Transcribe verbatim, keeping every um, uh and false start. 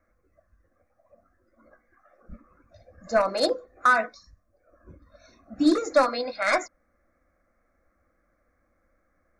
domain R key. This domain has